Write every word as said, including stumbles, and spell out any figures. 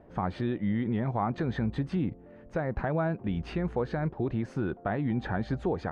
法师于年华正盛之际，在台湾里千佛山菩提寺白云禅师座下，